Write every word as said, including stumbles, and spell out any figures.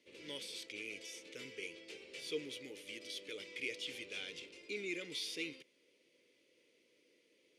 Nossos clientes também. Somos movidos pela criatividade e miramos sempre